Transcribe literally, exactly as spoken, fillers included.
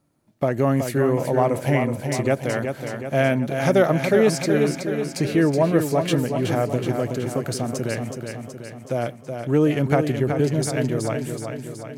by going by through going a lot of pain, lot of pain to, get there. to get there. And, and Heather, I'm Heather, curious, I'm curious to, to, to hear one to reflection that you have that you'd like to focus on today, that, that really impacted your business and your life.